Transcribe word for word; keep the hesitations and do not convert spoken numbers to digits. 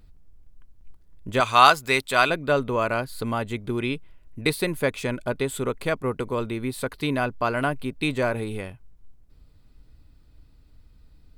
ਜਹਾਜ਼ ਦੇ ਚਾਲਕ ਦਲ ਦੁਆਰਾ ਸਮਾਜਿਕ ਦੂਰੀ, ਡਿਸਇੰਫੈਕਸ਼ਨ ਅਤੇ ਸੁਰੱਖਿਆ ਪ੍ਰੋਟੋਕਾਲ ਦੀ ਵੀ ਸਖ਼ਤੀ ਨਾਲ ਪਾਲਣਾ ਕੀਤੀ ਜਾ ਰਹੀ ਹੈ।